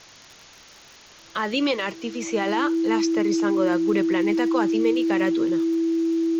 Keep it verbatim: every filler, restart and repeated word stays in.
Adimen artifiziala laster izango da gure planetako adimenik garatuena.